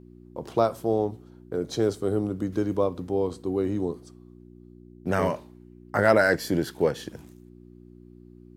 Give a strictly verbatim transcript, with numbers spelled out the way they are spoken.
a platform and a chance for him to be Diddy Bob Du Bois the way he wants. Now, I gotta ask you this question.